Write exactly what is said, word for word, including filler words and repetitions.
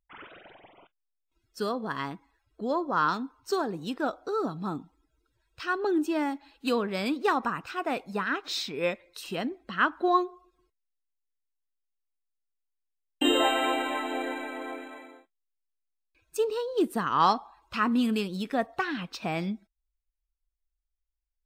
昨晚，国王做了一个噩梦，他梦见有人要把他的牙齿全拔光。今天一早，他命令一个大臣